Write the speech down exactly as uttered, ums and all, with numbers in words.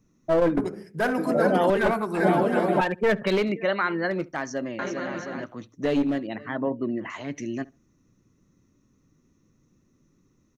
اقول له ده اللي كنا انا اقول لك انا اقول لك بعد كده اتكلمني كلام عن الانمي بتاع زمان. انا كنت دايما يعني حاجه برضه من الحياه اللي